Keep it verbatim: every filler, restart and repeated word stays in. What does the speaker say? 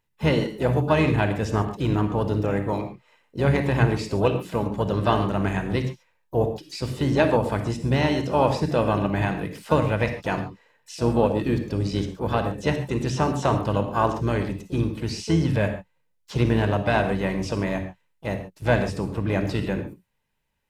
Hej, jag hoppar in här lite snabbt innan podden drar igång. Jag heter Henrik Ståhl från podden Vandra med Henrik. Och Sofia var faktiskt med i ett avsnitt av Vandra med Henrik förra veckan. Så var vi ute och gick och hade ett jätteintressant samtal om allt möjligt, inklusive kriminella bävergäng som är ett väldigt stort problem tydligen.